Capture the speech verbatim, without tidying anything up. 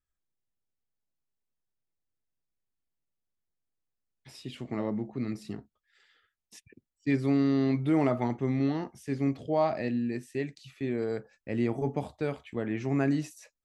Si, je trouve qu'on la voit beaucoup, Nancy, hein. Saison deux, on la voit un peu moins. Saison trois, elle, c'est elle qui fait. Euh, elle est reporter, tu vois, elle est journaliste.